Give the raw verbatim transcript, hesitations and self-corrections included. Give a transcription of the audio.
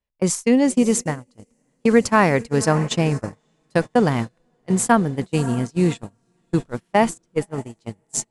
As soon as he dismounted, he retired to his own chamber, took the lamp, and summoned the genie as usual, who professed his allegiance.